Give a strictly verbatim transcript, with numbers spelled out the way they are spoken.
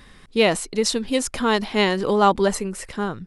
Yes, it is from his kind hand all our blessings come.